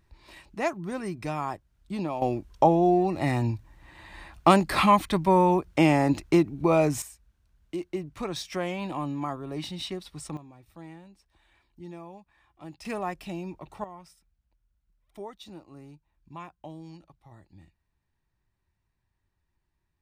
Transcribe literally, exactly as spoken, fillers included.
That really got, you know, old and uncomfortable, and it was, it, it put a strain on my relationships with some of my friends, you know, until I came across, fortunately, my own apartment.